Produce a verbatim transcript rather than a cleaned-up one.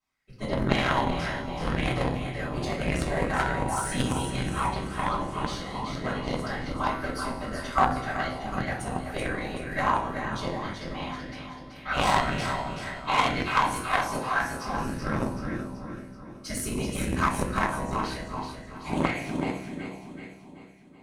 the demand for random, which I think is very bad, seizing and colonization, what it is done to white folks who've been the target of it. I think that's a very valid, legitimate demand. And, and it has also has gone through to see the impact of colonization.